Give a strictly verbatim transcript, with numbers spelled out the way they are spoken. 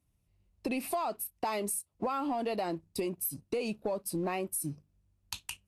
three fourths times one hundred twenty dey equal to ninety.